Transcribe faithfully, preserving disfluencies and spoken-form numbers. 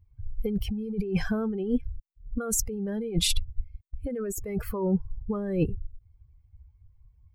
and community harmony must be managed in a respectful way.